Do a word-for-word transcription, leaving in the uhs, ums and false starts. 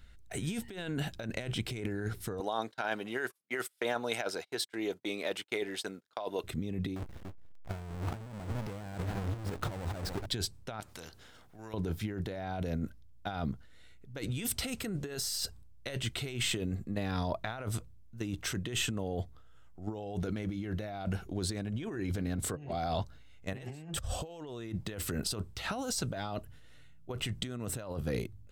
You've been an educator for a long time, and your your family has a history of being educators in the Caldwell community. Uh, my dad was at Caldwell High School. Just thought the world of your dad, and um, but you've taken this education now out of the traditional role that maybe your dad was in, and you were even in for a while, and mm-hmm. it's totally different. So tell us about what you're doing with Elevate.